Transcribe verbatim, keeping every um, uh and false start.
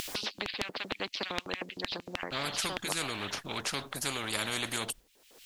bir fiyata bile kiralayabilirim Aa, çok neredeyse. güzel olur. O çok güzel olur. Yani öyle bir